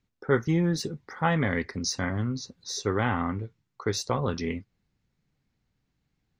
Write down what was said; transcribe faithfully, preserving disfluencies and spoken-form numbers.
Purview's primary concerns surround Christology.